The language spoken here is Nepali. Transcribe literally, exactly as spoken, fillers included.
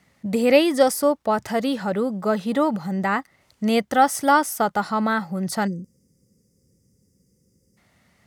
धेरैजसो पथरीहरू गहिरोभन्दा नेत्रश्ल सतहमा हुन्छन्।